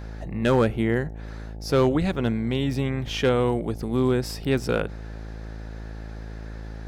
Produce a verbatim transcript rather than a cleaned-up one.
Noah here. So we have an amazing show with Lewis. He has a